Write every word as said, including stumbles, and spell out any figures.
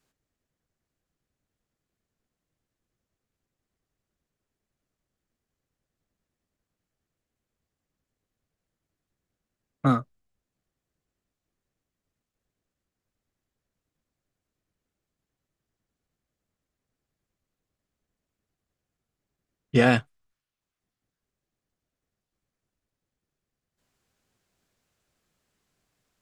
हाँ। Yeah.